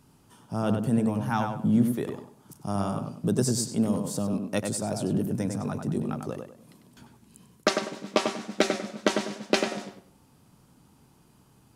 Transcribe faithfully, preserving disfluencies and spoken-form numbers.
uh, depending on how you feel. Uh, but this is, you know, some exercises or different things I like to do when I play.